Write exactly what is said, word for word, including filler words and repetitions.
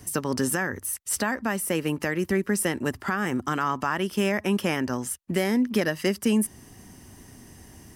desserts. Start by saving thirty-three percent with Prime on all body care and candles. Then get a fifteen